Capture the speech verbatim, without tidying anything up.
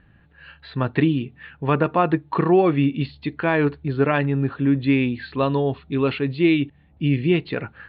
Смотри, водопады крови истекают из раненых людей, слонов и лошадей, и ветер